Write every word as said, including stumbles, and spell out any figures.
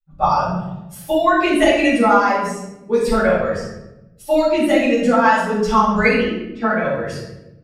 bottom. Four consecutive drives with turnovers. Four consecutive drives with Tom Brady turnovers.